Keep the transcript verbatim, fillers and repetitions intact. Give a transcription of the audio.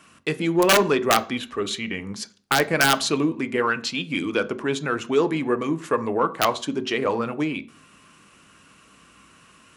If you will only drop these proceedings, I can absolutely guarantee you that the prisoners will be removed from the workhouse to the jail in a week.